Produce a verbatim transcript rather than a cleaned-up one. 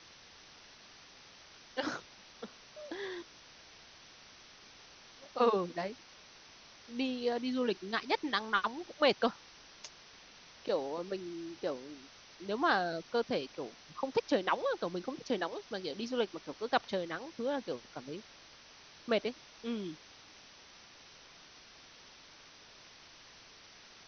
Ừ, đấy. Đi đi du lịch ngại nhất nắng nóng cũng mệt cơ. Kiểu mình kiểu nếu mà cơ thể kiểu không thích trời nóng á, kiểu mình không thích trời nóng á, mà kiểu đi du lịch mà kiểu cứ gặp trời nắng thứ là kiểu cảm thấy mệt ấy. Ừ.